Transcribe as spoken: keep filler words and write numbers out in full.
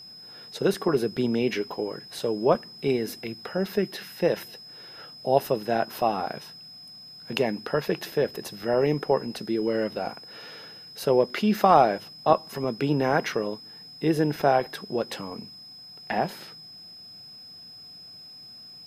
So this chord is a B major chord. So what is a perfect fifth off of that five? Again, perfect fifth. It's very important to be aware of that. So a P five up from a B natural is in fact what tone? F?